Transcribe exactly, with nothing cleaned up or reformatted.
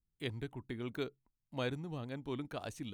എന്റെ കുട്ടികൾക്ക് മരുന്ന് വാങ്ങാൻ പോലും കാശില്ല.